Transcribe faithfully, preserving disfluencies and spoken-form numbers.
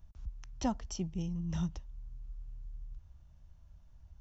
так тебе и надо